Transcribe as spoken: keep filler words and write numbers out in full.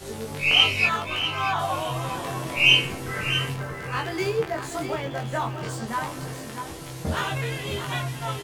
I believe that somewhere in the darkness tonight